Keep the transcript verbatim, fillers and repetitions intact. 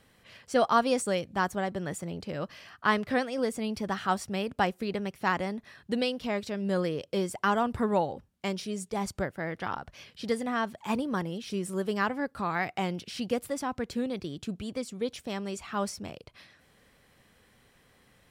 So obviously, that's what I've been listening to. I'm currently listening to The Housemaid by Frida McFadden. The main character, Millie, is out on parole and she's desperate for a job. She doesn't have any money. She's living out of her car and she gets this opportunity to be this rich family's housemaid.